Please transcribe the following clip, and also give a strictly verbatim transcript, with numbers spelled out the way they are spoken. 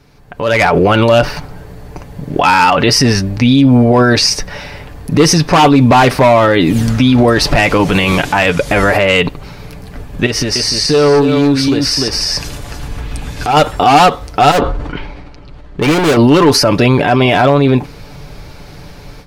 Well, I got one left. Wow, this is the worst. This is probably by far the worst pack opening I've ever had. This is, this is so, so useless. useless. Up, up, up. They gave me a little something. I mean, I don't even...